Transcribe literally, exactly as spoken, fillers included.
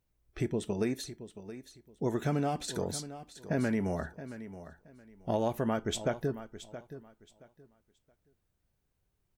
people's beliefs, people's beliefs, overcoming obstacles, overcoming obstacles and many more. And many more. I'll offer my perspective, my perspective, my perspective.